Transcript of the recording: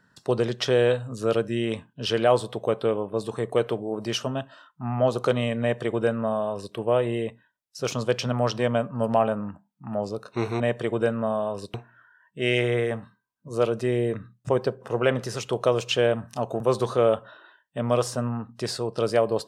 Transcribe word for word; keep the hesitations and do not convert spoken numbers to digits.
сподели, че заради желязото, което е във въздуха и което го вдишваме, мозъка ни не е пригоден за това и всъщност вече не може да имаме нормален мозък. Mm-hmm. Не е пригоден за това. И заради твоите проблеми ти също оказваш, че ако въздуха е мръсен, ти се отразява доста